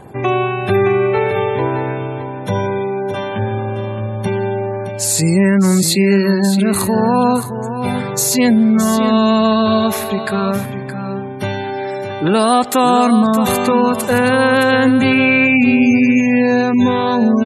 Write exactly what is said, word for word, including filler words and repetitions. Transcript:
Sienum tiercho, sien Afrika, latar machtot en die